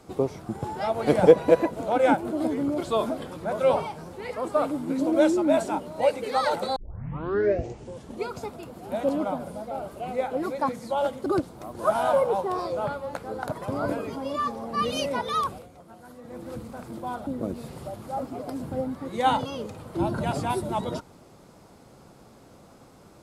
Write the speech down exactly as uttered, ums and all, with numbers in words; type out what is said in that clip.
Πώς? Ωραία. Χριστό. Μέτρο. Σωστά. Χριστό μέσα, μέσα. Ό,τι κοιτάτε. Διώξε τι. Έτσι, μπράβο. Ο Λούκας. Το γκολ. Πολύ καλό. Γεια. Να πιάσει άκρη να παίξω.